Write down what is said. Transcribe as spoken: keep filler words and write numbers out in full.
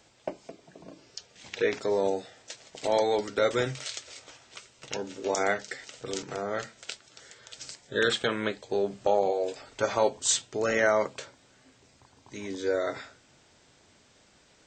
take a little olive dubbin or black, doesn't matter. You're just going to make a little ball to help splay out these uh,